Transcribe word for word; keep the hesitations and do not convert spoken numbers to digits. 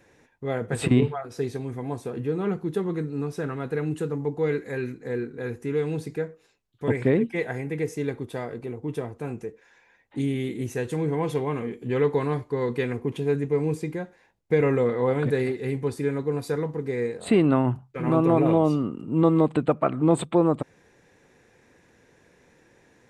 Bueno, el Peso Sí, Pluma se hizo muy famoso. Yo no lo escucho porque, no sé, no me atrae mucho tampoco el, el- el- el estilo de música, porque hay ok. gente que, hay gente que sí lo escucha, que lo escucha bastante y, y se ha hecho muy famoso. Bueno, yo lo conozco, que no escucha ese tipo de música, pero lo, obviamente es, Ok. es imposible no conocerlo porque Sí, ah, no, sonaba no, en todos no, no, lados. no, no te tapa, no se puede notar.